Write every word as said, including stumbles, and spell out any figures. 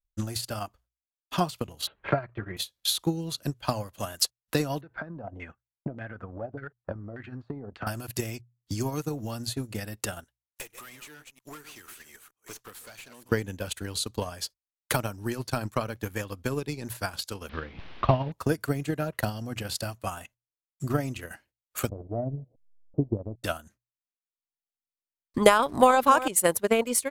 stop. Hospitals, factories, schools, and power plants, they all depend on you. No matter the weather, emergency, or time of day, you're the ones who get it done. At Grainger, we're here for you with professional-grade industrial supplies. Count on real-time product availability and fast delivery. Call, click Grainger dot com, or just stop by. Grainger, for the ones who get it done. Now, more of Hockey Sense with Andy Str-